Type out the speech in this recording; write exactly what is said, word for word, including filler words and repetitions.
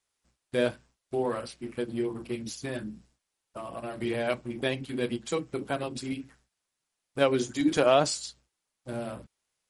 death for us because he overcame sin uh, on our behalf. We thank you that he took the penalty that was due to us, uh,